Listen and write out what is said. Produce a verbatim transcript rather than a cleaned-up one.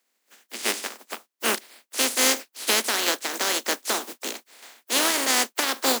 嗯，其实学长有讲到一个重点，因为呢，大部